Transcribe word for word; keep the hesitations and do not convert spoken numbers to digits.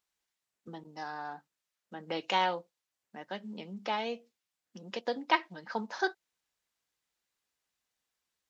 mình ờ, mình đề cao và có những cái những cái tính cách mình không thích.